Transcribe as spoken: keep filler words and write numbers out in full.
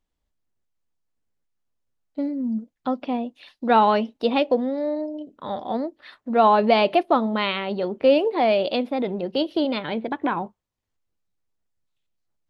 Ừm, ô kê. Rồi, chị thấy cũng ổn. Rồi về cái phần mà dự kiến thì em sẽ định dự kiến khi nào em sẽ bắt đầu?